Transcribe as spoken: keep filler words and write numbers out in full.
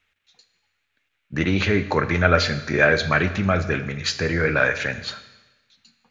Dirige y coordina las entidades marítimas del Ministerio de la Defensa.